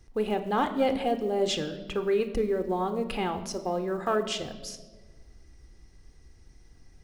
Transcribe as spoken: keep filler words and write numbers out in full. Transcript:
We have not yet had leisure to read through your long accounts of all your hardships.